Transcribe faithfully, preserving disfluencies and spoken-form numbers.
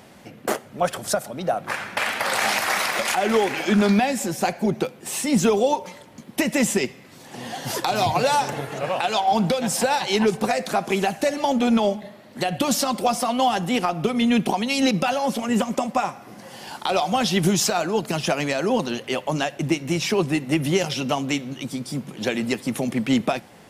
Moi, je trouve ça formidable. À Lourdes, une messe, ça coûte six euros T T C. Alors là, alors on donne ça et le prêtre, après, il a tellement de noms. Il y a deux cents, trois cents noms à dire à deux minutes, trois minutes. Il les balance, on les entend pas. Alors moi, j'ai vu ça à Lourdes, quand je suis arrivé à Lourdes. Et on a des, des choses, des, des vierges dans des, qui, qui j'allais dire, qui font pipi, pas